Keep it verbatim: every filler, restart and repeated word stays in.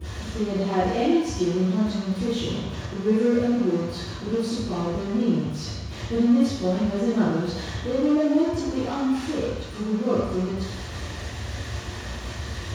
They had had any skill in hunting and fishing, the river and woods would have supplied their needs. But in this point, as in others, they were lamentably unfit for the work they had